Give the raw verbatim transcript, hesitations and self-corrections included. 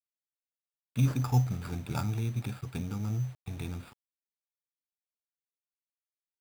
Diese Gruppen sind langlebige Verbindungen, in denen